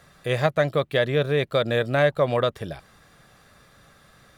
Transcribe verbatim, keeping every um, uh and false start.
ଏହା ତାଙ୍କ କ୍ୟାରିଅରରେ ଏକ ନିର୍ଣ୍ଣାୟକ ମୋଡ଼ ଥିଲା ।